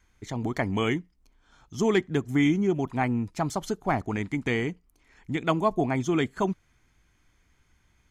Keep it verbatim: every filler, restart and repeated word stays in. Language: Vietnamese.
trong bối cảnh mới. Du lịch được ví như một ngành chăm sóc sức khỏe của nền kinh tế. Những đóng góp của ngành du lịch không